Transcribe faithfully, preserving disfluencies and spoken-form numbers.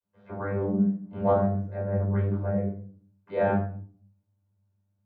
through once and then replay. Yeah.